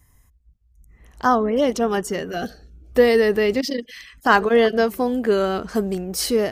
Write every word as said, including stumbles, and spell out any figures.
啊，我也这么觉得。对对对，就是法国人的风格很明确，